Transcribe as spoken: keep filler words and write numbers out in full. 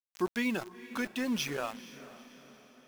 Verbena, Goodingia.